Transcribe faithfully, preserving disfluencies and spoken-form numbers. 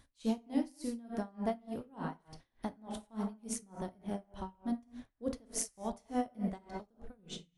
She had no sooner gone than he arrived, and not finding his mother in her apartment, would have sought her in that of the Persian.